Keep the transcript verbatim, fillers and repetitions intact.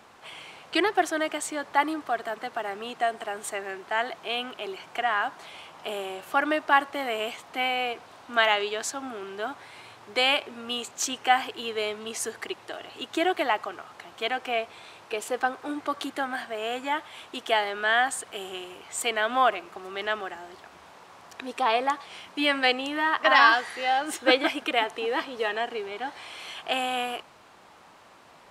que una persona que ha sido tan importante para mí, tan trascendental en el Scrap, eh, forme parte de este maravilloso mundo de mis chicas y de mis suscriptores. Y quiero que la conozcan, quiero que, que sepan un poquito más de ella y que además eh, se enamoren como me he enamorado yo. Micaela, bienvenida. Gracias. A Bellas y Creativas y Joana Rivero. Eh,